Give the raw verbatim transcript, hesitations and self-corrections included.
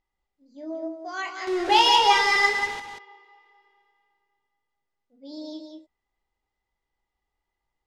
U for umbrella. V